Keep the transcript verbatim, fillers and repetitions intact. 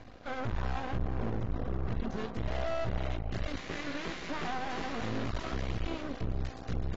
Today, if you recall,